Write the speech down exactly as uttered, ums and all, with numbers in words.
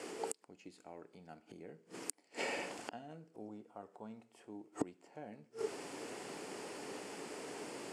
which is our enum here, and we are going to return